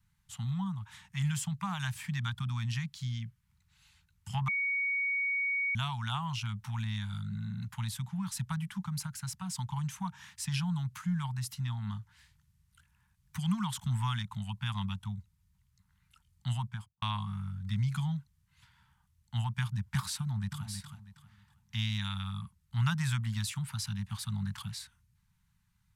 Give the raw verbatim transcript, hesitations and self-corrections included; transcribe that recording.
sont moindres. Et ils ne sont pas à l'affût des bateaux d'O N G qui, probablement, là au large pour les, euh, pour les secourir. C'est pas du tout comme ça que ça se passe. Encore une fois, ces gens n'ont plus leur destinée en main. Pour nous, lorsqu'on vole et qu'on repère un bateau, on ne repère pas euh, des migrants, on repère des personnes en détresse. Et euh, on a des obligations face à des personnes en détresse.